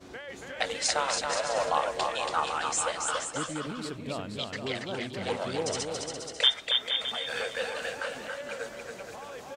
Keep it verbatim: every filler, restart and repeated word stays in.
With the abuse of guns, we're ready to make war.